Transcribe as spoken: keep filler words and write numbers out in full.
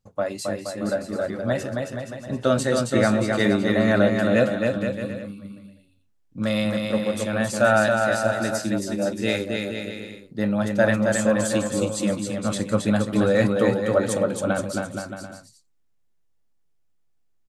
países durante varios meses. Entonces, digamos que vivir en el alquiler me proporciona esa, esa flexibilidad de, de no estar en un solo sitio siempre. No sé qué opinas tú de esto, cuáles son los planes.